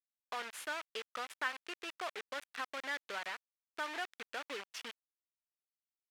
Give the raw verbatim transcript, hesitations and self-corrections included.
ଅଂଶ ଏକ ସାଙ୍କେତିକ ଉପସ୍ଥାପନା ଦ୍ୱାରା ସଂରକ୍ଷିତ ହୋଇଛି।